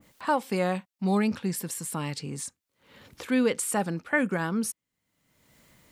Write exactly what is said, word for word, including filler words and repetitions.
healthier, more inclusive societies. Through its seven programmes,